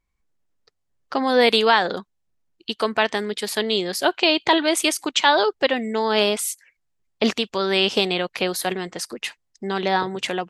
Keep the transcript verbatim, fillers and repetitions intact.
como derivado y compartan muchos sonidos. Ok, tal vez sí he escuchado, pero no es el tipo de género que usualmente escucho. No le he dado mucho la